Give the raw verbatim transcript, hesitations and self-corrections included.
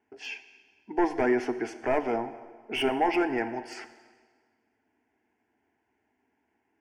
bo zdaje sobie sprawę, że może nie móc.